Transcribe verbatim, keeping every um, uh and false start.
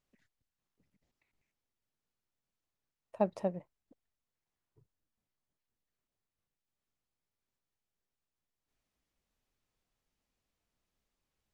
Tabii tabii.